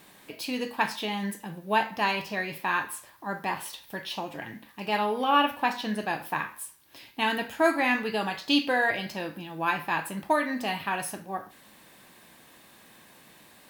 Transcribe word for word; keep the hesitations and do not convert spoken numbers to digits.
to the questions of what dietary fats are best for children. I get a lot of questions about fats. Now in the program, we go much deeper into, you know, why fat's important and how to support